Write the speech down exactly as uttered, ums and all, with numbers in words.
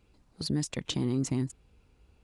was Mister Channing's answer.